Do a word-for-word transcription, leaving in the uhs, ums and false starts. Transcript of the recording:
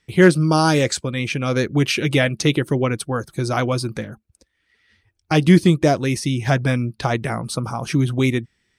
Here's my explanation of it, which, again, take it for what it's worth because I wasn't there. I do think that Lacey had been tied down somehow. She was weighted